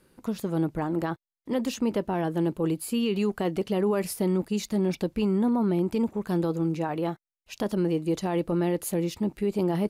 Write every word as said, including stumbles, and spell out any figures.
Kështu vënë pranë nga në dëshmitë e para dhënë polici, Riu ka deklaruar se nuk ishte në shtëpinë në momentin kur ka ndodhur ngjarja. shtatëmbëdhjetë vjeçari po merret sërish në pyetje nga